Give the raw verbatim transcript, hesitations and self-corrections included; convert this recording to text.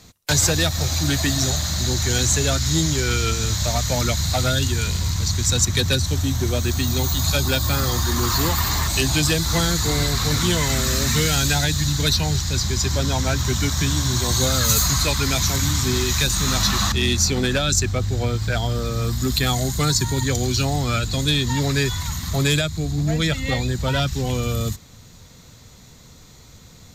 Un salaire pour tous les paysans, donc un salaire digne euh, par rapport à leur travail, euh, parce que ça c'est catastrophique de voir des paysans qui crèvent la faim de nos jours. Et le deuxième point qu'on qu'on dit, on, on veut un arrêt du libre-échange, parce que c'est pas normal que deux pays nous envoient euh, toutes sortes de marchandises et cassent le marché. Et si on est là, c'est pas pour euh, faire euh, bloquer un rond-point, c'est pour dire aux gens, euh, attendez, nous on est, on est là pour vous nourrir, quoi. On n'est pas là pour... Euh,